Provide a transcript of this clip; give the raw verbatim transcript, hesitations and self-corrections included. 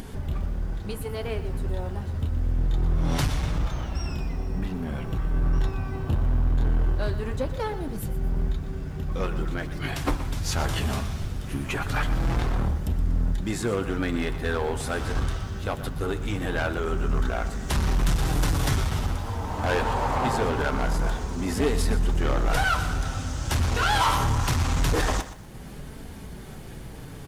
Bizi nereye götürüyorlar? Bilmiyorum. Öldürecekler mi bizi? Öldürmek mi? Sakin ol. Duyacaklar. Bizi öldürme niyetleri olsaydı yaptıkları iğnelerle öldürürlerdi. Hayır, bizi öldüremezler. Bizi esir tutuyorlar.